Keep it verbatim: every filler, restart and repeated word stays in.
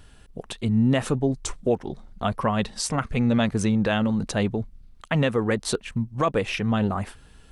"What ineffable twaddle," I cried, slapping the magazine down on the table. "I never read such rubbish in my life."